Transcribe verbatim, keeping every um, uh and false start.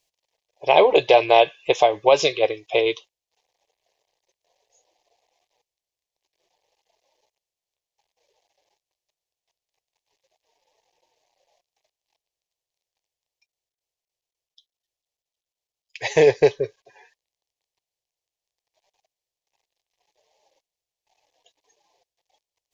But I would have done that if I wasn't getting paid.